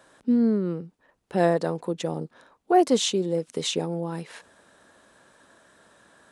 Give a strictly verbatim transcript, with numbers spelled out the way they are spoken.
Hmm, purred Uncle John. Where does she live, this young wife?